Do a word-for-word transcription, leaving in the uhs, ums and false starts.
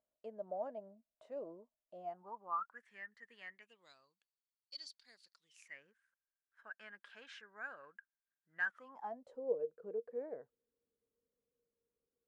In the morning, too, Anne will walk with him to the end of the road. It is perfectly safe, for in Acacia Road, nothing untoward could occur.